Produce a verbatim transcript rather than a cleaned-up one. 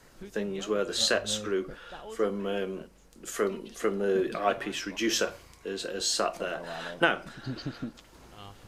things where the set screw from um, from from the eyepiece reducer is, is sat there. Now,